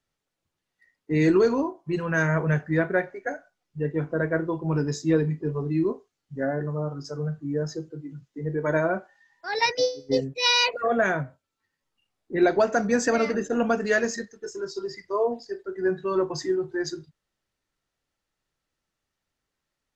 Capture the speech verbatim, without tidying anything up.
Eh, luego viene una, una actividad práctica, ya que va a estar a cargo, como les decía, de mister Rodrigo. Ya él nos va a realizar una actividad, ¿cierto?, que nos tiene preparada. Hola, mister. Eh, hola. En la cual también se van a utilizar los materiales, ¿cierto?, que se les solicitó, ¿cierto?, que dentro de lo posible ustedes